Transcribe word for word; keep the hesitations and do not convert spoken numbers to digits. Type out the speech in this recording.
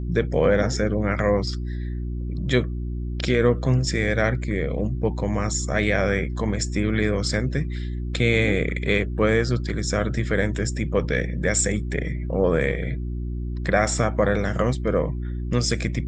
de poder hacer un arroz. Yo quiero considerar que un poco más allá de comestible y docente, que eh, puedes utilizar diferentes tipos de, de aceite o de grasa para el arroz, pero no sé qué tipo